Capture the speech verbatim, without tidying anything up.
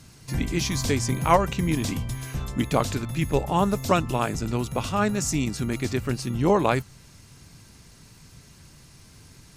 to the issues facing our community. We talk to the people on the front lines and those behind the scenes who make a difference in your life.